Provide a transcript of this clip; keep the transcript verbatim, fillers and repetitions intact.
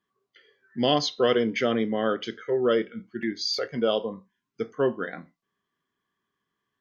Moss brought in Johnny Marr to co-write and produce second album "The Program".